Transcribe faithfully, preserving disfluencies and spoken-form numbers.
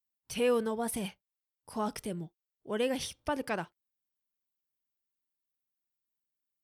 手を伸ばせ。怖くても俺が引っ張るから。